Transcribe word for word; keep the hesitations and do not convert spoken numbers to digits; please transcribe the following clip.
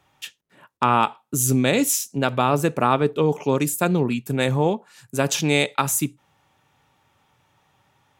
A zmes na báze práve toho chloristanu lítneho začne asi